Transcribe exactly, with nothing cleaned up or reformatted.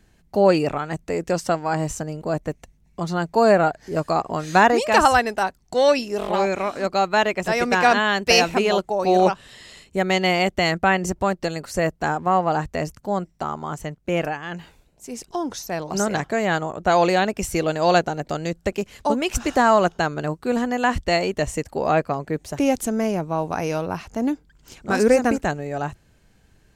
koiran, että jossain vaiheessa, niin kuin, että on sellainen koira, joka on värikäs. Minkälainen tämä koira? Koira, joka on värikäs ja pitää ääntä ja vilkkuu ja menee eteenpäin. Niin se pointti on niin kuin se, että vauva lähtee sitten konttaamaan sen perään. Siis onko sellaisia? No näköjään, tai oli ainakin silloin, niin oletan, että on nytkin. Mutta miksi pitää olla tämmöinen, kun kyllähän ne lähtee itse sitten, kun aika on kypsä. Tiedätkö, meidän vauva ei ole lähtenyt. Mä no, yritän... pitänyt jo lähteä?